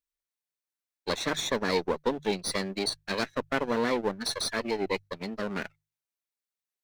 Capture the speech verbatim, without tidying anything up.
La xarxa d'aigua contra incendis agafa part de l'aigua necessària directament del mar.